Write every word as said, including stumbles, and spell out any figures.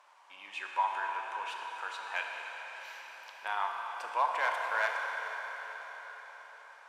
You use your bumper to push the person ahead of you. Now, to bump draft correctly,